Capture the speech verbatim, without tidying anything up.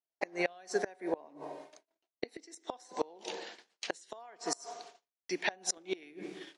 in the eyes of everyone. If it is possible, as far as it depends on you,